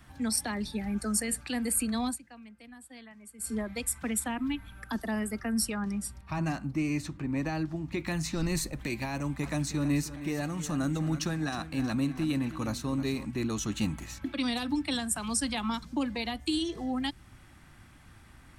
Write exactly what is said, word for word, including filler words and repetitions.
nostalgia. Entonces, Clandestino básicamente nace de la necesidad de expresarme a través de canciones. Hanna, de su primer álbum, ¿qué canciones pegaron? ¿Qué canciones quedaron sonando mucho en la, en la mente y en el corazón de, de los oyentes? El primer álbum que lanzamos se llama Volver a ti. Hubo una